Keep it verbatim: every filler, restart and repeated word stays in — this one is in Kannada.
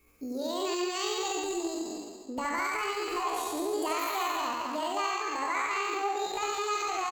ದವಾಖಾನೆ